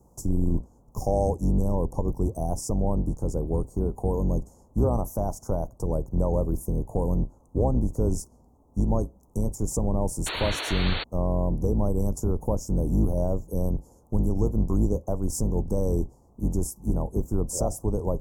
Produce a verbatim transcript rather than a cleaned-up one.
to call, email, or publicly ask someone because I work here at Cortland, like, you're on a fast track to, like, know everything at Cortland. One, because you might answer someone else's question. Um, they might answer a question that you have. And when you live and breathe it every single day, you just, you know, if you're obsessed with it like